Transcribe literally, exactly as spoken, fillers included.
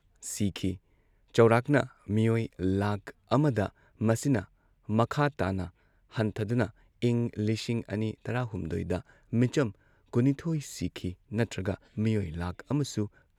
ꯁꯤꯈꯤ꯫ ꯆꯥꯎꯔꯥꯛꯅ ꯃꯤꯑꯣꯏ ꯂꯥꯈ ꯑꯃꯗ ꯃꯁꯤꯅ ꯃꯈꯥ ꯇꯥꯅ ꯍꯟꯊꯗꯨꯅ ꯏꯪ ꯂꯤꯁꯤꯡ ꯑꯅꯤ ꯇꯔꯥꯍꯨꯝꯗꯣꯏꯗ ꯃꯤꯆꯝ ꯀꯨꯟꯅꯤꯊꯣꯏ ꯁꯤꯈꯤ ꯅꯠꯇ꯭ꯔꯒ ꯃꯤꯑꯣꯏ ꯂꯥꯈ ꯑꯃꯁꯨ